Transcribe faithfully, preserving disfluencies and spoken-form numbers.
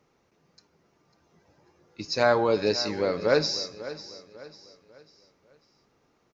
Yettɛawad-as i baba-s.